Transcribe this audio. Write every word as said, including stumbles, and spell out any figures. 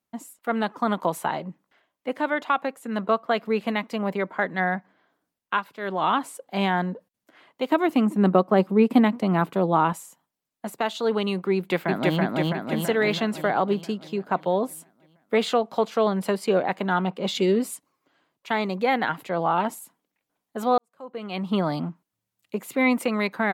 from the clinical side. They cover topics in the book like reconnecting with your partner after loss, and they cover things in the book like reconnecting after loss, especially when you grieve differently, differently, differently considerations differently, for L G B T Q couples, racial, cultural, and socioeconomic issues, trying again after loss, as well as coping and healing, experiencing recurrent